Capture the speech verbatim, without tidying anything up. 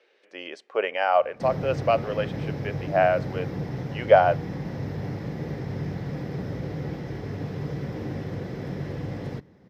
fifty is putting out, and talk to us about the relationship fifty has with you guys.